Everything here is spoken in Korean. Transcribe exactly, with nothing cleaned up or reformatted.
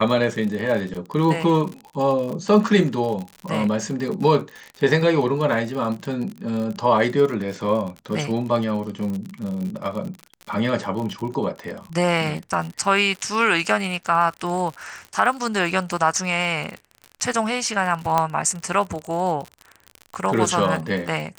감안해서 이제 해야 되죠. 그리고 네. 그, 어, 선크림도, 네. 어, 말씀드리고, 뭐, 제 생각이 옳은 건 아니지만, 아무튼, 어, 더 아이디어를 내서 더 네. 좋은 방향으로 좀, 어, 나가, 방향을 잡으면 좋을 것 같아요. 네, 네. 일단 저희 둘 의견이니까 또 다른 분들 의견도 나중에 최종 회의 시간에 한번 말씀 들어보고, 그러고서는, 그렇죠. 네. 네,